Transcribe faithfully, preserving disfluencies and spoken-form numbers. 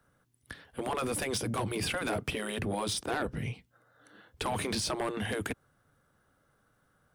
And one of the things that got me through that period was therapy. Talking to someone who could